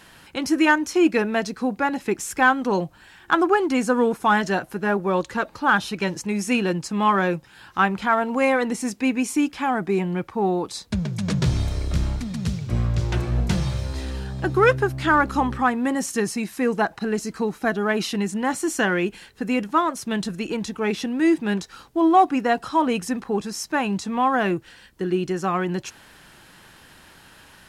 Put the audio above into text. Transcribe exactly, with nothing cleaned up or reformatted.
into the Antigua medical benefits scandal. And the Windies are all fired up for their World Cup clash against New Zealand tomorrow. I'm Karen Weir and this is B B C Caribbean Report. A group of CARICOM Prime Ministers who feel that political federation is necessary for the advancement of the integration movement will lobby their colleagues in Port of Spain tomorrow. The leaders are in the